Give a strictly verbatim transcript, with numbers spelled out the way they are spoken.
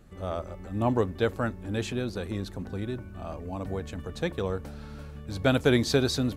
uh, a number of different initiatives that he has completed, uh, one of which in particular is benefiting citizens